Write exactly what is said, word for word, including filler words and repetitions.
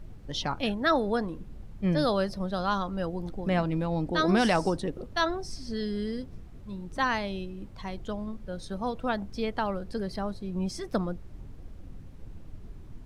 的 shock。哎、欸，那我问你，嗯、这个我从小到大没有问过你。没有，你没有问过，我没有聊过这个。当时你在台中的时候，突然接到了这个消息，你是怎么